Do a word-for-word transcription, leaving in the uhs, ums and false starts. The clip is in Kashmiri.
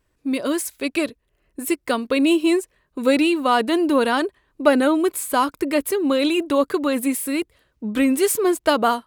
مےٚ ٲس فکر ز کمپنی ہٕنٛز ؤری وادن دوران بنٲومٕژ ساخت گژھِ مٲلی دوکھٕ بٲزی سۭتۍ برٛنزِس منٛز تباہ۔